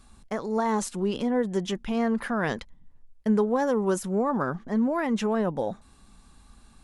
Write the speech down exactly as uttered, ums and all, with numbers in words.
At last we entered the Japan Current, and the weather was warmer and more enjoyable.